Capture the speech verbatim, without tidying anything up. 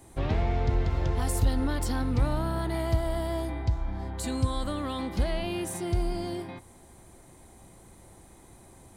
I spend my time running to all the wrong places.